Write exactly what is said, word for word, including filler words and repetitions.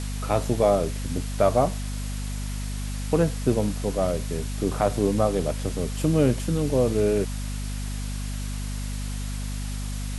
가수가 이렇게 묵다가 포레스트 검프가 이제 그 가수 음악에 맞춰서 춤을 추는 거를